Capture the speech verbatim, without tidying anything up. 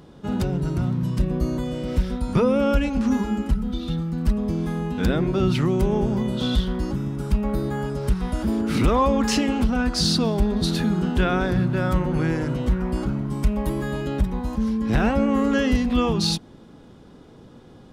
Burning pools, embers rose, floating like souls to die down wind, and they glow.